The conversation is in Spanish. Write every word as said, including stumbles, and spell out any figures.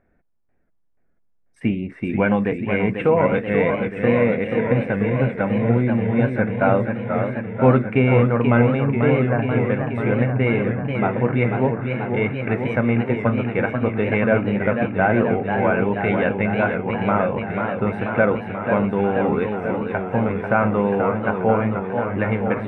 Sí, sí, bueno, de, de hecho, eh, ese, ese pensamiento está muy, muy acertado, porque normalmente las inversiones de bajo riesgo es precisamente cuando quieras proteger algún capital o, o algo que ya tengas formado. Entonces, claro, cuando estás comenzando o estás joven, las inversiones